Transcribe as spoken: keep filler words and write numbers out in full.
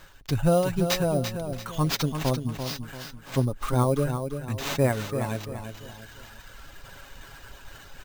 To her he turned with constant fondness from a prouder and fairer rival.